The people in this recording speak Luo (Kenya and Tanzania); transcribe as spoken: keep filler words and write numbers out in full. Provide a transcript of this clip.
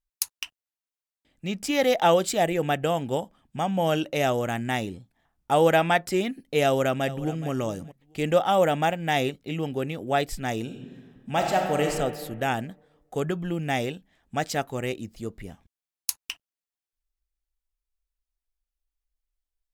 Nitiere aoche ariyo madongo mamol e aora Nile. Aora matin e aora maduong' moloyo, kendo aora mar Nile iluongo ni White Nile machakore South Sudan kod Blue Nile machakore Ethiopia.